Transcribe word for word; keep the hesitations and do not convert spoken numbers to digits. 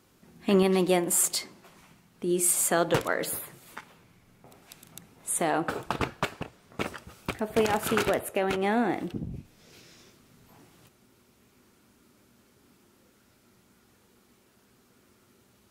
hanging against these cell doors. So hopefully I'll see what's going on.